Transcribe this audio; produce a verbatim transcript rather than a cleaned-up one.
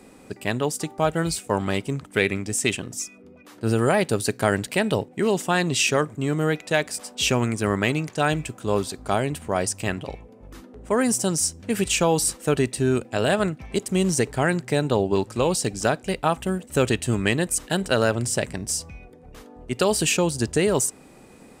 the candlestick patterns for making trading decisions. To the right of the current candle, you will find a short numeric text showing the remaining time to close the current price candle. For instance, if it shows thirty-two eleven, it means the current candle will close exactly after thirty-two minutes and eleven seconds. It also shows details